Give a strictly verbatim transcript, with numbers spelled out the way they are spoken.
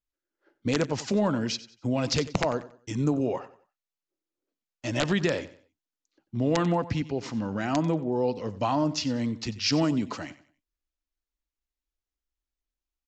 made up of foreigners who want to take part in the war. And every day, more and more people from around the world are volunteering to join Ukraine.